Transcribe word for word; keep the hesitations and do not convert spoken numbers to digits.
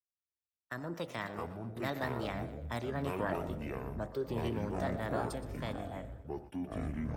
A Montecarlo, in Albanian, arrivano i quarti, battuti in rimonta da Roger Federer.